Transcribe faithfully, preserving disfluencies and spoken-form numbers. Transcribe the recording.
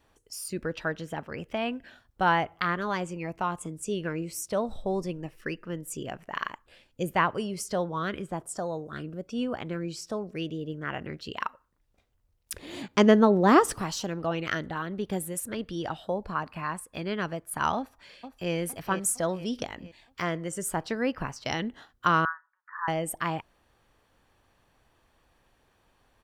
supercharges everything. But analyzing your thoughts and seeing, are you still holding the frequency of that? Is that what you still want? Is that still aligned with you? And are you still radiating that energy out? And then the last question I'm going to end on, because this might be a whole podcast in and of itself, is if I'm still vegan. And this is such a great question um, because I